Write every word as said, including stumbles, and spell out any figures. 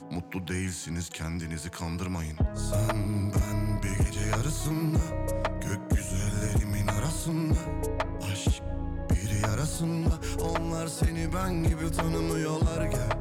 Mutlu değilsiniz, kendinizi kandırmayın. Sen ben bir gece yarısında, gökyüzü ellerimin arasında. Aşk bir yarasında, onlar seni ben gibi tanımıyorlar. Gel